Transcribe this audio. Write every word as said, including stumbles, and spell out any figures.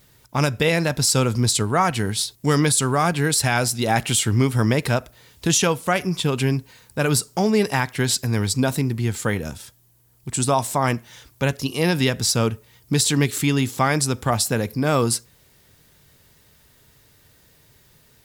on a banned episode of Mister Rogers, where Mister Rogers has the actress remove her makeup to show frightened children that it was only an actress and there was nothing to be afraid of, which was all fine, but at the end of the episode, Mister McFeely finds the prosthetic nose